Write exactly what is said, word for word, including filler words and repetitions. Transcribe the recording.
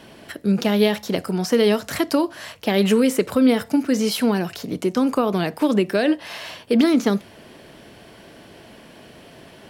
Une carrière qu'il a commencé d'ailleurs très tôt, car il jouait ses premières compositions alors qu'il était encore dans la cour d'école. Eh bien, il tient